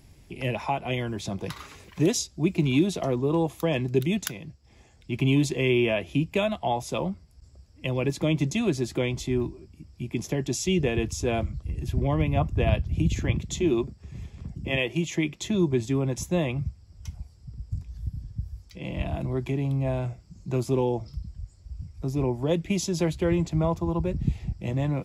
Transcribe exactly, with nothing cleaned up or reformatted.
a hot iron or something. This, we can use our little friend, the butane. You can use a uh, heat gun also. And what it's going to do is it's going to, you can start to see that it's, um, it's warming up that heat shrink tube. And that heat shrink tube is doing its thing. And we're getting uh, those little, those little red pieces are starting to melt a little bit. And then